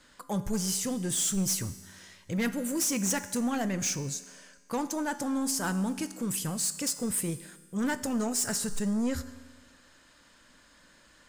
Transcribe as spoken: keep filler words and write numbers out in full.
en position de soumission. Eh bien pour vous, c'est exactement la même chose. Quand on a tendance à manquer de confiance, qu'est-ce qu'on fait? On a tendance à se tenir